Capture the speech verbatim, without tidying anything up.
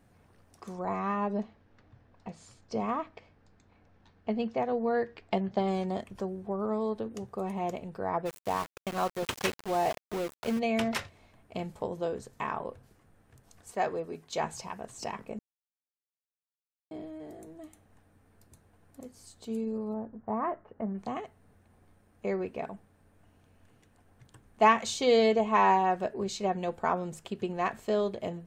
grab a stack. I think that'll work. And then the world will go ahead and grab a stack, and I'll just take what was in there and pull those out. So that way we just have a stack in. And let's do that and that. There we go. That should have, we should have no problems keeping that filled, and